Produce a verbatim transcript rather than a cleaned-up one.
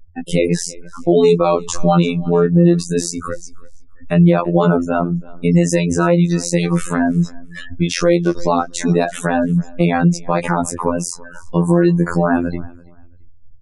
case, only about twenty were admitted to the secret. And yet one of them, in his anxiety to save a friend, betrayed the plot to that friend, and, by consequence, averted the calamity.